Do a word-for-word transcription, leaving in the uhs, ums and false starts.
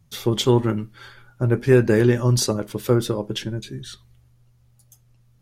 for children and appear daily on site for photo opportunities.